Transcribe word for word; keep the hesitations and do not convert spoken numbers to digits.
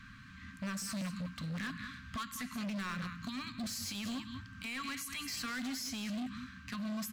Na suinocultura, pode ser combinado com o silo e o extensor de silo, que eu vou mostrar